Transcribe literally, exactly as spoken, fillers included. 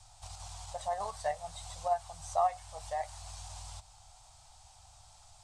but I also wanted to work on side projects.